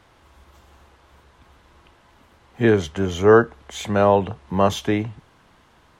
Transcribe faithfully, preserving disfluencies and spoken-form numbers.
His dessert smelled musty.